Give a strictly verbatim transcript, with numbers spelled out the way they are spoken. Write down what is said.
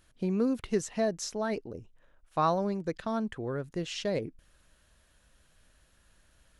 He moved his head slightly, following the contour of this shape.